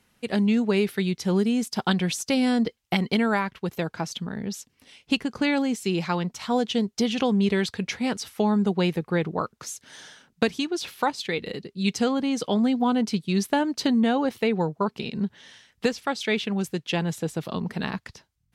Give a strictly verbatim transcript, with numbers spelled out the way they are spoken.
a new way for utilities to understand and interact with their customers. He could clearly see how intelligent digital meters could transform the way the grid works. But he was frustrated. Utilities only wanted to use them to know if they were working. This frustration was the genesis of OhmConnect.